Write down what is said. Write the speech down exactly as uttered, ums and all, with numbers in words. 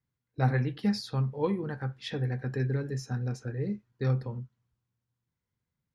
Las reliquias son hoy una capilla de la catedral de Saint-Lazare de Autun.